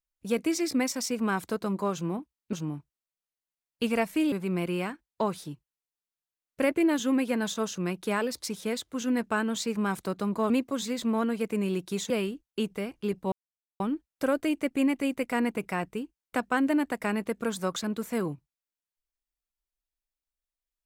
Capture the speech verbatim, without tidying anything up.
Γιατί ζεις μέσα σίγμα αυτό τον κόσμο, μου. Η Γραφή λέει ευημερία, όχι. Πρέπει να ζούμε για να σώσουμε και άλλες ψυχές που ζουν επάνω σίγμα αυτό τον κόσμο. Μήπως ζεις μόνο για την ηλική σου, λέει, είτε, λοιπόν, τρώτε είτε πίνετε είτε κάνετε κάτι, τα πάντα να τα κάνετε προς δόξαν του Θεού.